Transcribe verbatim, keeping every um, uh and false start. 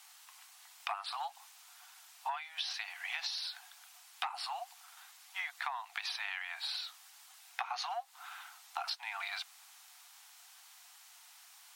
Basil? Are you serious? Basil? You can't be serious. Basil? That's nearly as